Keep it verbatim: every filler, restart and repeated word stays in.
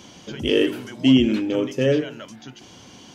They've been in the hotel